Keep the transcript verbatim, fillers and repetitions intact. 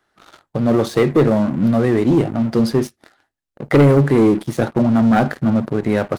o no lo sé, pero no debería, ¿no? Entonces, creo que quizás con una Mac no me podría pasar